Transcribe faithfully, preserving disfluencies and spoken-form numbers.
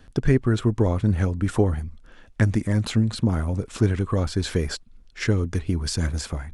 The papers were brought and held before him, and the answering smile that flitted across his face showed that he was satisfied.